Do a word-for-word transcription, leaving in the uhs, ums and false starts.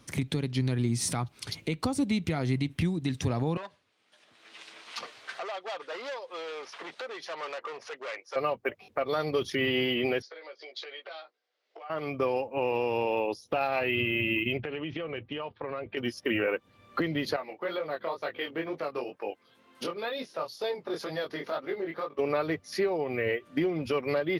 scrittore generalista. E cosa ti piace di più del tuo lavoro? Allora, guarda, io eh, scrittore diciamo è una conseguenza, no? Perché parlandoci in estrema sincerità, quando oh, stai in televisione ti offrono anche di scrivere, quindi diciamo quella è una cosa che è venuta dopo. Giornalista ho sempre sognato di farlo. Io mi ricordo una lezione di un giornalista